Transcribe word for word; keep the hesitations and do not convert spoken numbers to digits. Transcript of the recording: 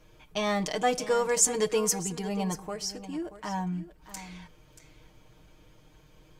And I'd like to go over some of the things we'll be doing in the course with you. Um,